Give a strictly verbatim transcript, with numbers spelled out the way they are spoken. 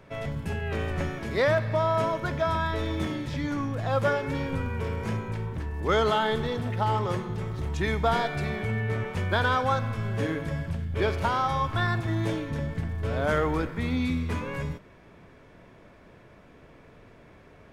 If all the guys you ever knew were lined in columns two by two, then I wonder just how many there would be.